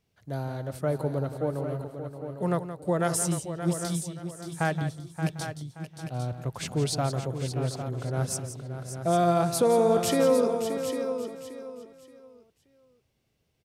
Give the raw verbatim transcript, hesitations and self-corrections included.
Na nafurahi kwamba nakuona unakuwa nasi wiki hadi wiki. Tunakushukuru sana kwa kuendelea kujiunga nasi. So Trill